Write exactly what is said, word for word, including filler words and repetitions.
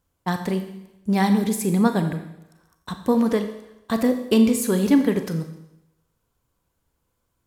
രാത്രി ഞാനൊരു സിനിമ കണ്ടു. അപ്പോൾ മുതൽ അത് എൻ്റെ സ്വൈരം കെടുത്തുന്നു.